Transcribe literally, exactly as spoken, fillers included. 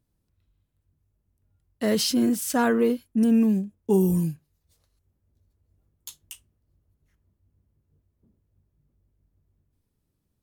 Ẹṣin ń sáré nínú oòrùn.